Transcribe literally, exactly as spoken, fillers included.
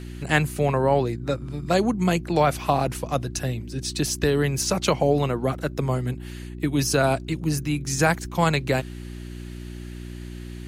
and Fornaroli, they would make life hard for other teams. It's just they're in such a hole and a rut at the moment. It was uh, it was the exact kind of game